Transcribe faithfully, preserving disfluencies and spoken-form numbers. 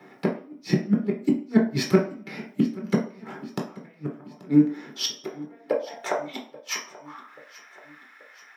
Der er simpelthen en registrering,